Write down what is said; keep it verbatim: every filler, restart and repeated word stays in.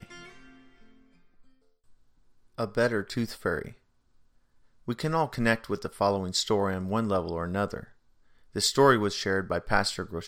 A better tooth fairy. We can all connect with the following story on one level or another. This story was shared by Pastor Groeschel